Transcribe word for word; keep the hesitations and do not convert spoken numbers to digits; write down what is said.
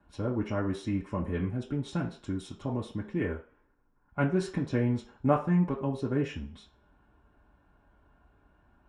letter which I received from him has been sent to Sir Thomas Maclear, and this contains nothing but observations.